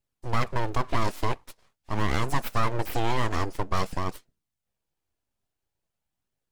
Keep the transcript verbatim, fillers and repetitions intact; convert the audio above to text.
merkt man einen Doppler-Effekt, wenn ein Einsatzwagen mit Sirenenwarnung vorbeifährt.